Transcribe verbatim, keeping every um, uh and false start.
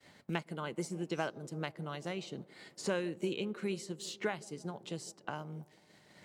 mechanize. This is the development of mechanization. So the increase of stress is not just um,